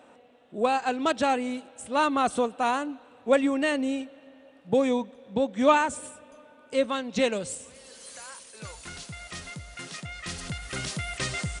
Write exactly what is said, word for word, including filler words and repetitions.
والمجري سلاما سلطان واليوناني بوغيواس إيفانجيلوس.